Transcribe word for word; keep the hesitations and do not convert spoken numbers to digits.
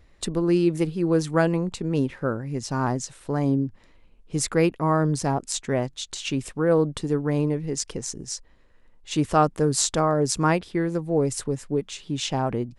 to believe that he was running to meet her, his eyes aflame, his great arms outstretched. She thrilled to the rain of his kisses. She thought those stars might hear the voice with which he shouted,